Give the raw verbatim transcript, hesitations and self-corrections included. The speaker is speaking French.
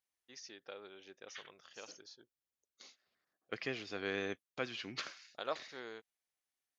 Si G T A San Andreas dessus. Ok, je savais pas du tout. Alors que